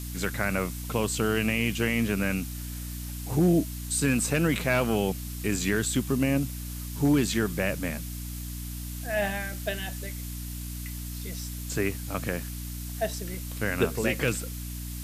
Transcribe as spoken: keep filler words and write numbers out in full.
These are kind of closer in age range. And then who, since Henry Cavill is your Superman, who is your Batman? Uh, Ben Affleck. Just see, okay. Has to be. Fair enough. Because